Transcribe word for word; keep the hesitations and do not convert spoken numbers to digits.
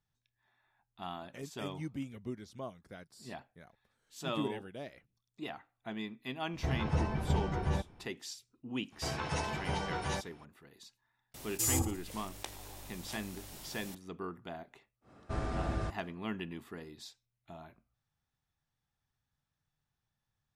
Uh, and, so, and you being a Buddhist monk, that's, yeah. you know, so, you do it every day. Yeah. I mean, an untrained group of soldiers takes weeks to train a parrot to say one phrase. But a trained Buddhist monk can send send the bird back, uh, having learned a new phrase, uh,